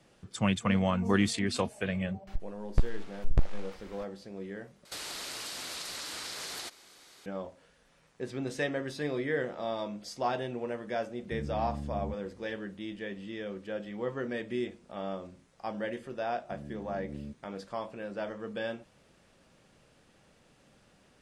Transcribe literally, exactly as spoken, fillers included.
twenty twenty-one? Where do you see yourself fitting in? Win a World Series, man. I think that's the goal every single year. You know, it's been the same every single year. Um, slide in whenever guys need days off, uh, whether it's Gleyber, D J, Gio, Judgy, wherever it may be. Um, I'm ready for that. I feel like I'm as confident as I've ever been.